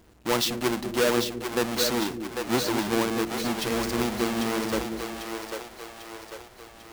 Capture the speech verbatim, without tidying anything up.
Once you get it together, let me see it. This is going to make a few changes to me.